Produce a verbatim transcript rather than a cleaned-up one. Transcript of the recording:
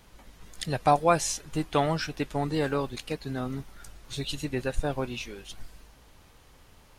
La paroisse d'Étanges dépendait alors de Cattenom pour ce qui était des affaires religieuses.